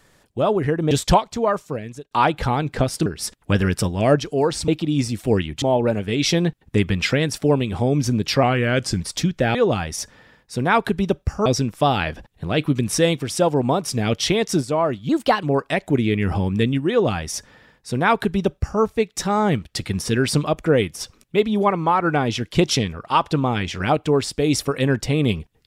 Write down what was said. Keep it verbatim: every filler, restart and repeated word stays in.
Well, we're here to just talk to our friends at Icon Customers. Whether it's a large or small, make it easy for you. Small renovation, they've been transforming homes in the Triad since two thousand. Realize, so now could be the per two thousand five. And like we've been saying for several months now, chances are you've got more equity in your home than you realize. So now could be the perfect time to consider some upgrades. Maybe you want to modernize your kitchen or optimize your outdoor space for entertaining.